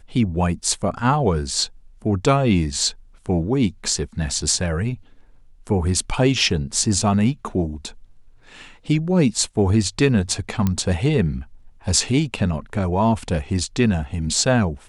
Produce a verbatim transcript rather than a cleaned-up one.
He waits for hours, for days, for weeks if necessary, for his patience is unequalled. He waits for his dinner to come to him, as he cannot go after his dinner himself.